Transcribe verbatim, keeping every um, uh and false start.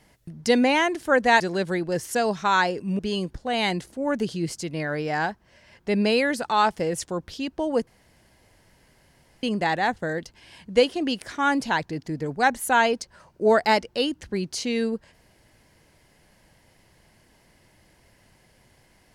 Demand for that delivery was so high, being planned for the Houston area. The mayor's office, for people with that effort, they can be contacted through their website or at eight three two